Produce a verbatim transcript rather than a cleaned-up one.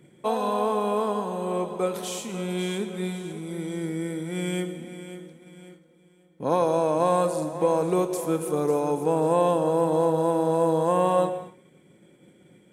بخشیدیم باز با لطف فراوان